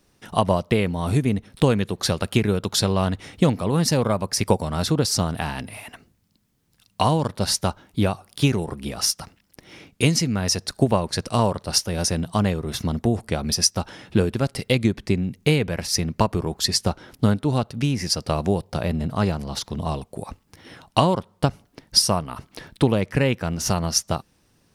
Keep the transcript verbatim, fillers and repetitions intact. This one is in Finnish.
Avaa teemaa hyvin toimitukselta kirjoituksellaan, jonka luen seuraavaksi kokonaisuudessaan ääneen. Aortasta ja kirurgiasta. Ensimmäiset kuvaukset aortasta ja sen aneurysman puhkeamisesta löytyvät Egyptin Ebersin papyruksista noin tuhatviisisataa vuotta ennen ajanlaskun alkua. Aortta, sana, tulee kreikan sanasta